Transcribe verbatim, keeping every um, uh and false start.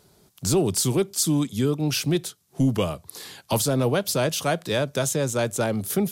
So, zurück zu Jürgen Schmidhuber. Auf seiner Website schreibt er, dass er seit seinem fünfzehnten